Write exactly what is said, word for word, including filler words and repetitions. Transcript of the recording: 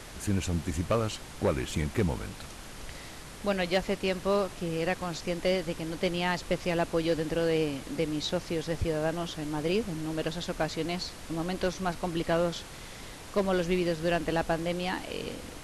acciones anticipadas, ¿cuáles y en qué momento? Bueno, yo hace tiempo que era consciente de que no tenía especial apoyo dentro de, de mis socios de Ciudadanos en Madrid, en numerosas ocasiones, en momentos más complicados como los vividos durante la pandemia. Eh,